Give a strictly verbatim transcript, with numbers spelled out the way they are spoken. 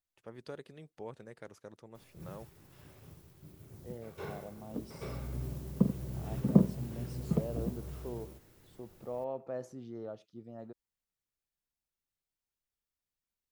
Tipo, a vitória aqui não importa, né, cara? Os caras estão na final. É, cara, mas. Ai, cara, sendo bem sincero, eu ainda sou, sou pró P S G. Acho que vem a